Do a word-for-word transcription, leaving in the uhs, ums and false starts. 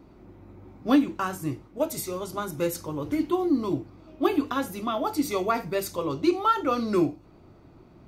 When you ask them, what is your husband's best color? They don't know. When you ask the man, what is your wife's best color? The man don't know.